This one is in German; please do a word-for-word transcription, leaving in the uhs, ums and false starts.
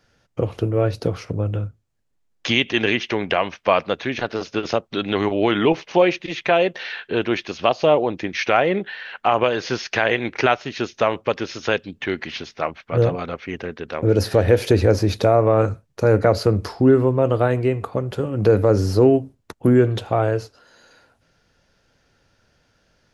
Doch, dann war ich doch schon mal da. Geht in Richtung Dampfbad. Natürlich hat das, das hat eine hohe Luftfeuchtigkeit äh, durch das Wasser und den Stein, aber es ist kein klassisches Dampfbad, es ist halt ein türkisches Dampfbad, Ja. aber da fehlt halt der Aber Dampf. das war heftig, als ich da war. Da gab es so einen Pool, wo man reingehen konnte und der war so brühend heiß.